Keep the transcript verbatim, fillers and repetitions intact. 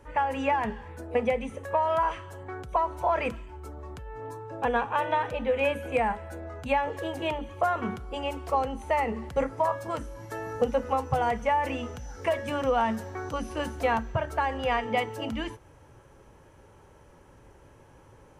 kalian menjadi sekolah favorit anak-anak Indonesia yang ingin firm, ingin konsen, berfokus untuk mempelajari kejuruan khususnya pertanian dan industri.